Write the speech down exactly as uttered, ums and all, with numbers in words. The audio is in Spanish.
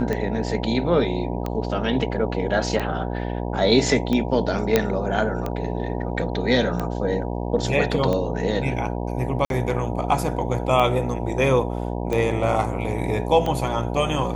en ese equipo y justamente creo que gracias a, a ese equipo también lograron lo que, lo que obtuvieron, no fue por supuesto De hecho, todo de él. mira, disculpa que te interrumpa. Hace poco estaba viendo un video de la de cómo San Antonio